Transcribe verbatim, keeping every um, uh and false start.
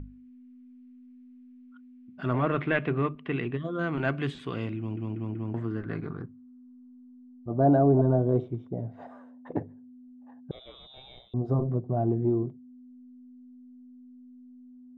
انا مره طلعت جاوبت الاجابه من قبل السؤال من من من من حافظ الاجابات. فبان قوي ان انا غاشش يعني. مظبط مع اللي بيقول.